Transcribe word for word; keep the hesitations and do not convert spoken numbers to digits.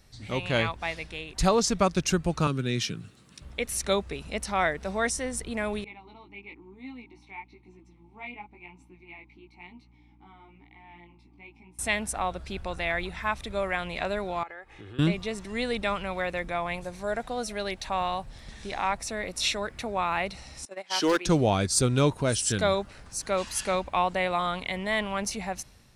hanging okay. out by the gate. Tell us about the triple combination. It's scopy. It's hard. The horses, you know, we get a little, they get really distracted because it's right up against the V I P tent, um, and they can sense all the people there. You have to go around the other water. Mm-hmm. They just really don't know where they're going. The vertical is really tall. The oxer, it's short to wide. So they have short to, be to wide, so no question. Scope, scope, scope all day long. And then once you have